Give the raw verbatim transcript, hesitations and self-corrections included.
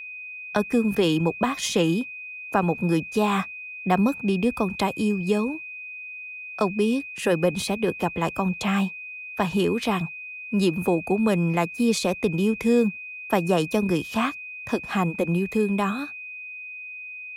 ở cương vị một bác sĩ và một người cha đã mất đi đứa con trai yêu dấu. Ông biết rồi mình sẽ được gặp lại con trai và hiểu rằng nhiệm vụ của mình là chia sẻ tình yêu thương và dạy cho người khác thực hành tình yêu thương đó.